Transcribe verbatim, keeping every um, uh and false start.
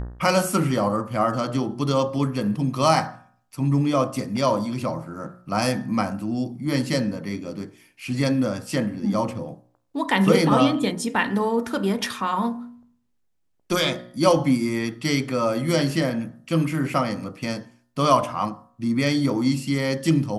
拍了四十小时片儿，他就不得不忍痛割爱，从中要减掉一个小时，来满足院线的这个对时间的限制的要嗯，求。我感觉所以呢，导演剪辑版都特别长。对，要比这个院线正式上映的片都要长，里边有一些镜头。